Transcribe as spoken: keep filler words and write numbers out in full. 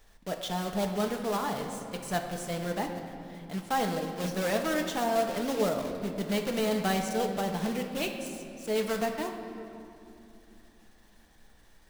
What child had wonderful eyes, except the same Rebecca? And finally, was there ever a child in the world who could make a man buy silk by the hundred cakes, save Rebecca?